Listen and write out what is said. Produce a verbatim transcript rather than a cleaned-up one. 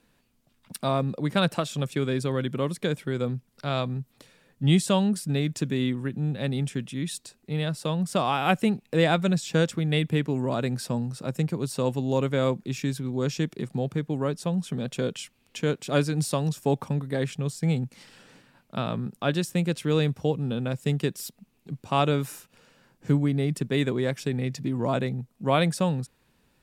Um, we kind of touched on a few of these already, but I'll just go through them. Um, new songs need to be written and introduced in our songs. So I, I think the Adventist Church, we need people writing songs. I think it would solve a lot of our issues with worship if more people wrote songs from our church, church as in songs for congregational singing. Um, I just think it's really important, and I think it's part of who we need to be, that we actually need to be writing writing songs.